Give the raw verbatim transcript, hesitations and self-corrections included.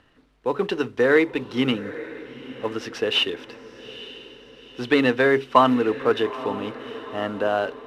Welcome to the very beginning of the Success Shift. This has been a very fun little project for me, and uh,